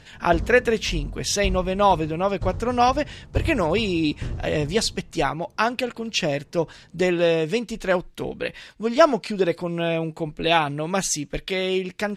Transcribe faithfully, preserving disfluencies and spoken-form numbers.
al tre tre cinque sei nove nove due nove quattro nove, perché noi eh, vi aspettiamo anche al concerto del ventitré ottobre. Vogliamo chiudere con eh, un compleanno? Ma sì, perché il cantante